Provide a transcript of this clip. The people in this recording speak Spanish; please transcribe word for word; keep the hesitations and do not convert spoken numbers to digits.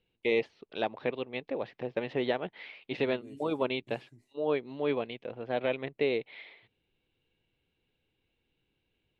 que es la mujer durmiente, o así también se le llama, y se ven Sí, sí, muy sí. bonitas, muy, muy bonitas. O sea, realmente